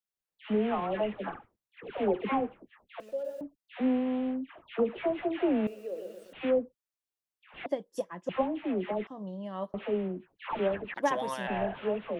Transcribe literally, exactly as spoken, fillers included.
没有啊，但是吧，我不太嗯，我天生对于有一些在假装自己在唱民谣可以和 rap 型的歌手